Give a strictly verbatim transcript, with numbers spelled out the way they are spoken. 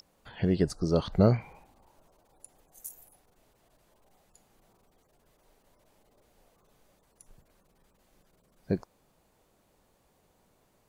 Hätte ich jetzt gesagt, ne?